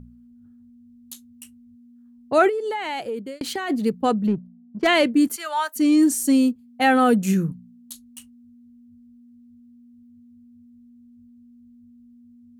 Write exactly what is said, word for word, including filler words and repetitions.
Orílẹ̀-èdè Czech Republic jẹ́ ibi tí wọ́n ti ń sin ẹran jù.